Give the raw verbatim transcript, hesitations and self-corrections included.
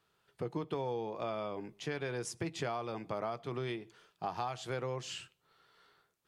făcut o uh, cerere specială împăratului Ahasveros